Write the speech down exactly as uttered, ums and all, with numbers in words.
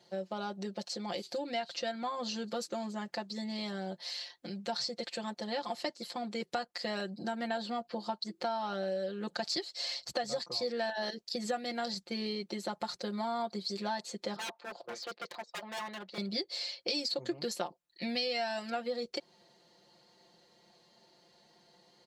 euh, voilà, de bâtiments et tout. Mais actuellement, je bosse dans un cabinet euh, d'architecture intérieure. En fait, ils font des packs euh, d'aménagement pour habitat euh, locatif, c'est-à-dire D'accord. qu'ils euh, qu'ils aménagent des, des appartements, des villas, et cetera, pour ensuite les transformer en Airbnb. Et ils s'occupent Mhm. de ça. Mais euh, la vérité,